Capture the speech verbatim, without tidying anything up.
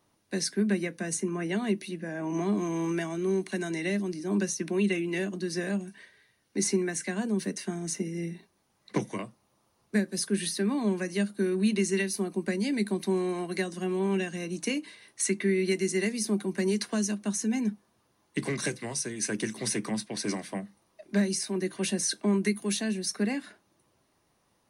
parce que bah, y a pas assez de moyens, et puis bah, au moins on met un nom auprès d'un élève en disant bah, c'est bon, il a une heure, deux heures, mais c'est une mascarade en fait. Enfin, c'est... Pourquoi ? Bah, parce que justement, on va dire que oui, les élèves sont accompagnés, mais quand on regarde vraiment la réalité, c'est qu'il y a des élèves, ils sont accompagnés trois heures par semaine. Et concrètement, ça, ça a quelles conséquences pour ces enfants ? Bah, ils sont en décrochage, en décrochage scolaire.